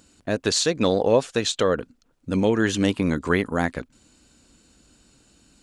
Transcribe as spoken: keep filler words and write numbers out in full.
At the signal, off they started, the motors making a great racket.